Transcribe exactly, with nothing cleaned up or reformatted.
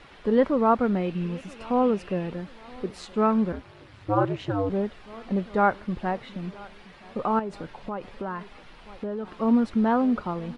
The little robber maiden was as tall as Gerda, but stronger, broader-shouldered, and of dark complexion. Her eyes were quite black. They looked almost melancholy.